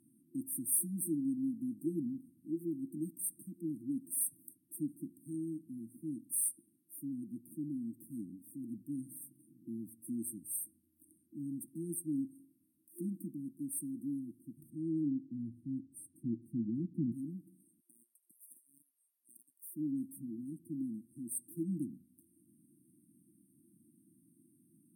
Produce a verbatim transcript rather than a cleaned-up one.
It's a season when we begin over the next couple of weeks to prepare our hearts for the coming King, for the birth of Jesus. And as we think about this idea of preparing our hearts to, to welcome Him, truly to welcoming His kingdom,